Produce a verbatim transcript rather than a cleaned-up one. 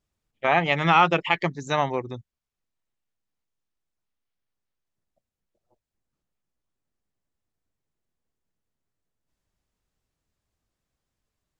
فاهم يعني انا اقدر اتحكم في الزمن برضه.